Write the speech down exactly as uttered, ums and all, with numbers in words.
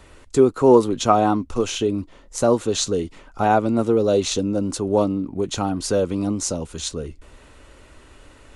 to a cause which I am pushing selfishly, I have another relation than to one which I am serving unselfishly.